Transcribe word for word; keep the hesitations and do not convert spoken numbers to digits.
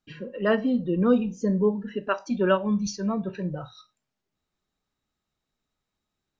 La ville de Neu-Isenburg fait partie de l'arrondissement d'Offenbach.